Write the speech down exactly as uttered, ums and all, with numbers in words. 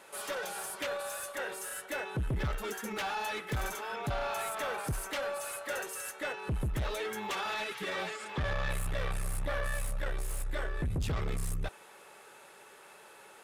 Skirt, skirt, skirt, skirt. Мертвых найках. Skirt, skirt, skirt, skirt. Белой майке. Skirt, skirt, skirt, skirt. Черный стайл.